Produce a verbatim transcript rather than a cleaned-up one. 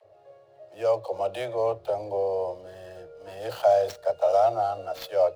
Yo, como digo, tengo mi, mi hija es catalana, nació aquí.